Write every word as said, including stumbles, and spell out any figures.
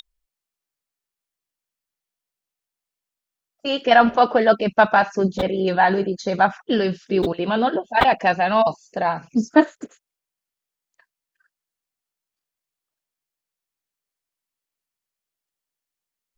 Sì, che era un po' quello che papà suggeriva. Lui diceva, fallo in Friuli, ma non lo fai a casa nostra.